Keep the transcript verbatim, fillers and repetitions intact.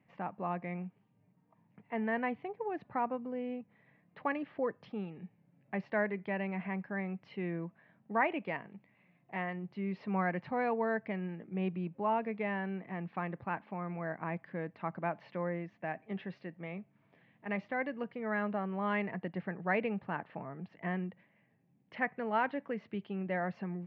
stop blogging. And then I think it was probably twenty fourteen, I started getting a hankering to write again and do some more editorial work and maybe blog again and find a platform where I could talk about stories that interested me. And I started looking around online at the different writing platforms. And technologically speaking, there are some